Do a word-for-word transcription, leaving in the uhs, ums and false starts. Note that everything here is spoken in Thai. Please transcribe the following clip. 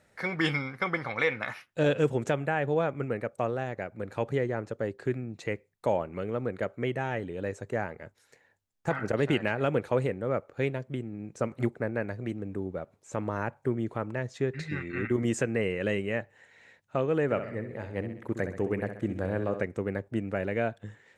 เครื่องบินเครื่องบินของเล่นนะเออเออผมจำได้เพราะว่ามันเหมือนกับตอนแรกอ่ะเหมือนเขาพยายามจะไปขึ้นเช็คก่อนมั้งแล้วเหมือนกับไม่ได้หรืออะไรสักอย่างอ่ะถ้าอ่าผมจำไม่ใช่ผิดนะใช่แล้วเหมือนเขาเห็นว่าแบบเฮ้ยนักบินสมยุคนั้นน่ะนักบินมันดูแบบสมาร์ทดูมีความน่าเชื่ออืถือมอืมดูมีเสน่ห์อะไรอย่างเงี้ยเขาก็เลยแบบงั้นอ่ะงั้นกูแต่งตัวเป็นนักบินไปงั้นเราแต่งตัวเป็นนักบินไปแล้วก็